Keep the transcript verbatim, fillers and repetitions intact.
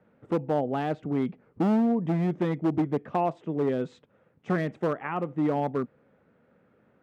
football last week. Who do you think will be the costliest transfer out of the Auburn?